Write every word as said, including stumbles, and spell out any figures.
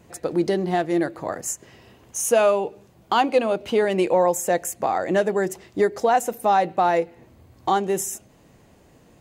but we didn't have intercourse. So I'm going to appear in the oral sex bar. In other words, you're classified by, on this